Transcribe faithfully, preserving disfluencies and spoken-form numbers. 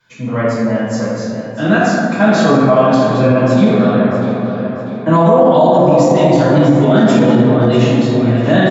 rights in that sense. And that's kind of sort of how I went to you earlier. And although all of these things are influential in relation to an event